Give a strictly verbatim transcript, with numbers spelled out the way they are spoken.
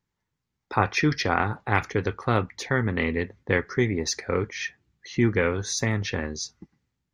Pachuca after the club terminated their previous coach, Hugo Sanchez.